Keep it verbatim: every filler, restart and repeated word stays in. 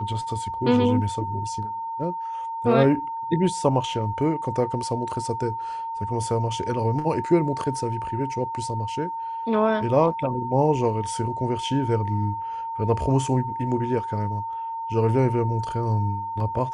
Déjà, ça, c'est cool. J'ai Mhm. aimé ça, vous ici. Nanana. Euh, Ouais. Au début, ça marchait un peu. Quand elle a commencé à montrer sa tête, ça a commencé à marcher énormément. Et puis, elle montrait de sa vie privée, tu vois, plus ça marchait. Ouais. Et là, carrément, genre, elle s'est reconvertie vers, de, vers de la promotion im- immobilière, carrément. Genre, elle vient, elle vient montrer un appart.